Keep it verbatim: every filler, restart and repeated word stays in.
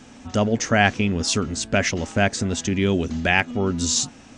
double tracking with certain special effects in the studio with backwards